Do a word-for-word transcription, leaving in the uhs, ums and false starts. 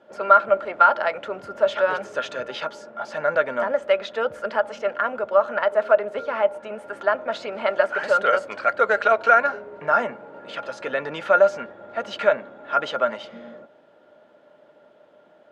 zu machen und Privateigentum zu zerstören. Ich hab nichts zerstört, ich hab's auseinandergenommen. Dann ist er gestürzt und hat sich den Arm gebrochen, als er vor dem Sicherheitsdienst des Landmaschinenhändlers getürmt ist. Du hast einen Traktor geklaut, Kleiner? Nein, ich habe das Gelände nie verlassen. Hätte ich können, habe ich aber nicht.